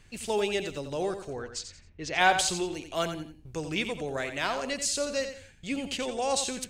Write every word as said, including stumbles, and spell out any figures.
flowing into the lower courts is absolutely unbelievable right now, and it's so that you can kill lawsuits